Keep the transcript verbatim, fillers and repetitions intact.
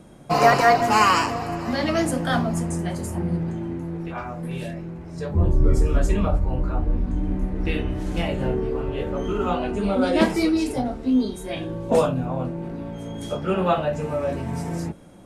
Unaniweza kama sisi tunachosamia. Ah, yeah. Japo tunasema sina mafunga. Then yeah, ndio wameweka bado wanajima bali. Ndio mimi sana pimiza. Ona, ona. Bado wanajima bali.